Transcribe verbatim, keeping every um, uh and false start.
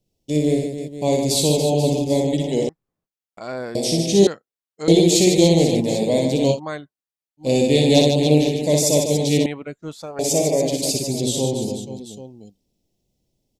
bir faydası olup olmadığını ben bilmiyorum. Ee, Çünkü öyle bir şey görmedim yani. Bence normal e, benim yatmadan önce birkaç saat önce yemeği bırakıyorsan vesaire bence bir sakıncası olmuyor.